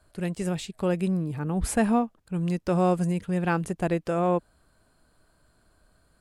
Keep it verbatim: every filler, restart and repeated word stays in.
studenti s vaší kolegyní Hanou Seho. Kromě toho vznikly v rámci tady toho